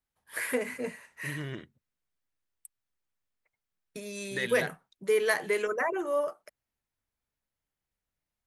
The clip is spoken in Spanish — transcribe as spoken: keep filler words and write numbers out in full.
Y De la... bueno, de la de lo largo